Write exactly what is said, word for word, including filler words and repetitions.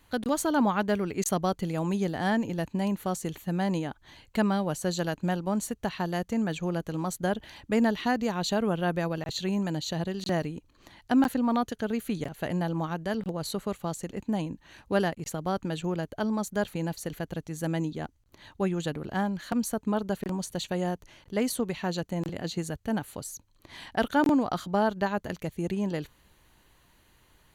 قد وصل معدل الإصابات اليومي الآن إلى اثنين فاصلة ثمانية، كما وسجلت ملبون ست حالات مجهولة المصدر بين الحادي عشر والرابع والعشرين من الشهر الجاري. أما في المناطق الريفية فإن المعدل هو صفر فاصلة اثنين ولا إصابات مجهولة المصدر في نفس الفترة الزمنية. ويوجد الآن خمسة مرضى في المستشفيات ليسوا بحاجة لأجهزة تنفس. أرقام وأخبار دعت الكثيرين للفرق